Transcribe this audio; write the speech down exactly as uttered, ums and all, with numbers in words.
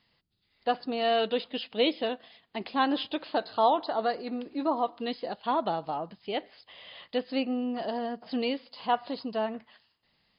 das mir durch Gespräche ein kleines Stück vertraut, aber eben überhaupt nicht erfahrbar war bis jetzt. Deswegen äh, zunächst herzlichen Dank